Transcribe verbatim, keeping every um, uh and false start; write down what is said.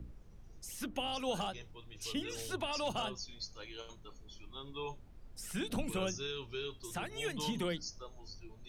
斯巴罗汉，秦斯巴罗汉，石通孙，三元骑队，